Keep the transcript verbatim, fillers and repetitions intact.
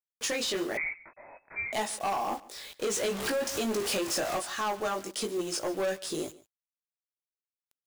filtration rate, F R, is a good indicator of how well the kidneys are working.